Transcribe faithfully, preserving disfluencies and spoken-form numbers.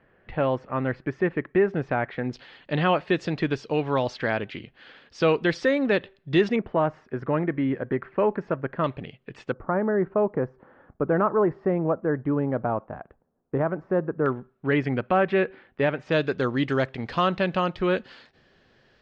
details on their specific business actions and how it fits into this overall strategy. So they're saying that Disney Plus is going to be a big focus of the company. It's the primary focus, but they're not really saying what they're doing about that. They haven't said that they're raising the budget. They haven't said that they're redirecting content onto it.